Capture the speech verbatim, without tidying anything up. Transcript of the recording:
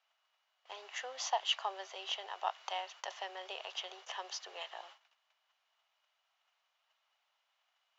And through such conversation about death, the family actually comes together.